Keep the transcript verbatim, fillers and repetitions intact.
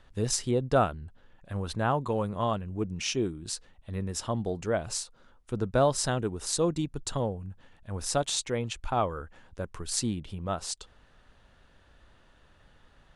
This he had done, and was now going on in wooden shoes and in his humble dress, for the bell sounded with so deep a tone and with such strange power that proceed he must.